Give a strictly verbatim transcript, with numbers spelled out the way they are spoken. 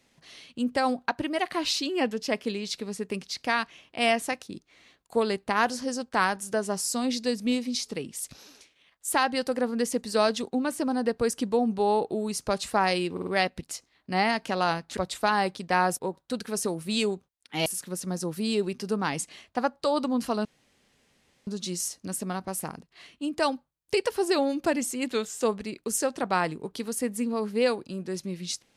Então, a primeira caixinha do checklist que você tem que ticar é essa aqui. Coletar os resultados das ações de dois mil e vinte e três. Sabe, eu tô gravando esse episódio uma semana depois que bombou o Spotify Wrapped, né? Aquela Spotify que dá tudo que você ouviu, essas que você mais ouviu e tudo mais. Tava todo mundo falando disso na semana passada. Então, tenta fazer um parecido sobre o seu trabalho, o que você desenvolveu em dois mil e vinte e três.